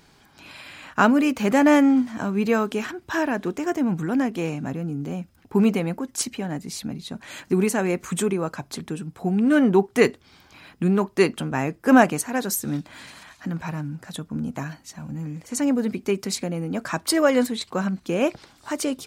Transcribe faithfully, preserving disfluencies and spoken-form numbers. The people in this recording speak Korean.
아무리 대단한 위력의 한파라도 때가 되면 물러나게 마련인데 봄이 되면 꽃이 피어나듯이 말이죠. 근데 우리 사회의 부조리와 갑질도 좀 봄눈 녹듯 눈 녹듯 좀 말끔하게 사라졌으면 하는 바람 가져봅니다. 자, 오늘 세상의 모든 빅데이터 시간에는요. 갑질 관련 소식과 함께 화제의